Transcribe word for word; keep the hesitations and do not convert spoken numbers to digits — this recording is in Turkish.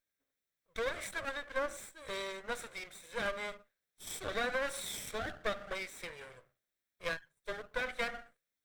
Dolayısıyla böyle biraz e, nasıl diyeyim size hani olaylara soyut bakmayı seviyorum. Yani somut derken